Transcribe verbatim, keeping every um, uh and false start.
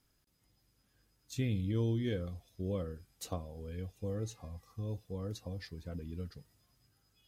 近优越虎耳草为虎耳草科虎耳草属下的一个种。